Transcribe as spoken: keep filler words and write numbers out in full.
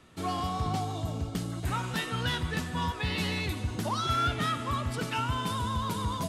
Nothing left it for me. All my hopes are gone.